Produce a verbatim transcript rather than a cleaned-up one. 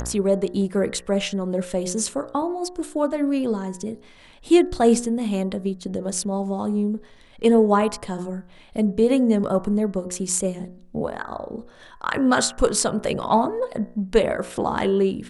He read the eager expression on their faces, for almost before they realized it, he had placed in the hand of each of them a small volume in a white cover, and bidding them open their books, he said, "Well, I must put something on that bear fly leaf.